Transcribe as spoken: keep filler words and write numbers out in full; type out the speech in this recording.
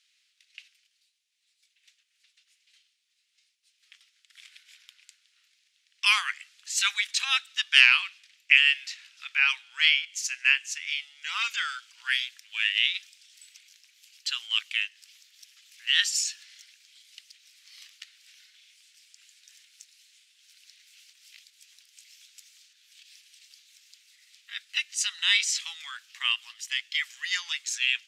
Alright, so we've talked about and about rates, and that's another great way to look at this. I picked some nice homework problems that give real examples.